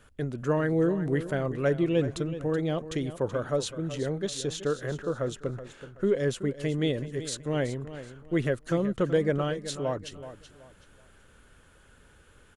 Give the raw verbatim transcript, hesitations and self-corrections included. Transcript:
In the drawing room, we found Lady Linton pouring out tea for her husband's youngest sister and her husband, who, as we came in, exclaimed, "We have come to beg a night's lodging."